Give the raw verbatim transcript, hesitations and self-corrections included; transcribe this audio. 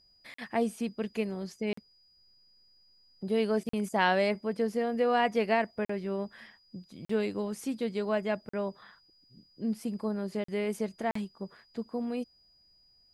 Ay, sí, porque no sé. Yo digo, sin saber, pues yo sé dónde voy a llegar, pero yo, yo digo, sí, yo llego allá, pero mm, sin conocer debe ser trágico. ¿Tú cómo hiciste?